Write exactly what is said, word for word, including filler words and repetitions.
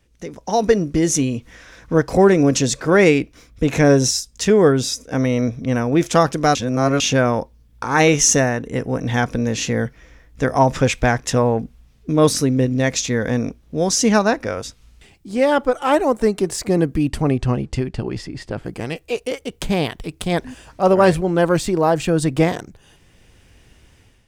they've all been busy recording, which is great because tours, I mean, you know, we've talked about another show. I said it wouldn't happen this year. They're all pushed back till mostly mid next year, and we'll see how that goes. Yeah, but I don't think it's going to be twenty twenty-two till we see stuff again. It it, it can't. It can't. Otherwise, right. We'll never see live shows again.